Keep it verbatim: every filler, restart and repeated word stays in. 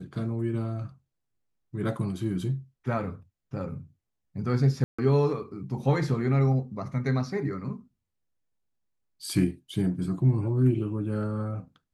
acá no hubiera, hubiera conocido, ¿sí? Claro, claro. Entonces se volvió, tu hobby se volvió en algo bastante más serio, ¿no? Sí, sí, empezó como un hobby y luego ya